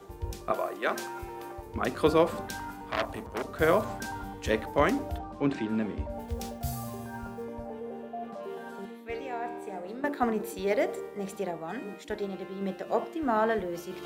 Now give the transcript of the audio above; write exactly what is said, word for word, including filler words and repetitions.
Avaya, Microsoft, H P ProCurve, Checkpoint und vielen mehr. Auf welche Art Sie auch immer kommunizieren, NextiraOne steht Ihnen dabei mit der optimalen Lösung